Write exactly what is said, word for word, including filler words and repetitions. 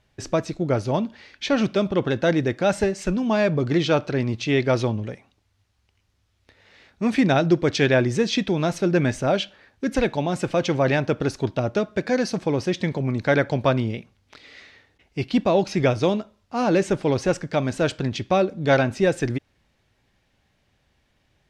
spații cu gazon și ajutăm proprietarii de case să nu mai aibă grija trăiniciei gazonului. În final, după ce realizezi și tu un astfel de mesaj, îți recomand să faci o variantă prescurtată pe care să o folosești în comunicarea companiei. Echipa Oxigazon a ales să folosească ca mesaj principal garanția serviciului.